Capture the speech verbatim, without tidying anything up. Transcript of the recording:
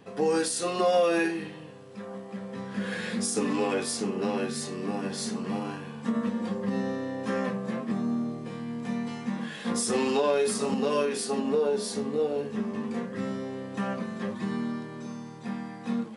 Бой со мной, со мной, со мной, со мной, со мной, со мной, со мной, со мной, со мной.